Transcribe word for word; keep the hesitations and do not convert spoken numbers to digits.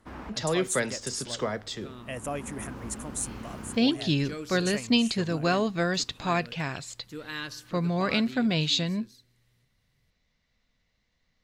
Tell your friends to subscribe too. Thank you for listening to the Well-Versed podcast. For more information,